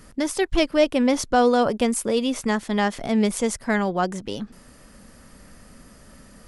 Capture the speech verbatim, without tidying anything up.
Mister Pickwick and Miss Bolo against Lady Snuffernuff and Missus Colonel Wugsby.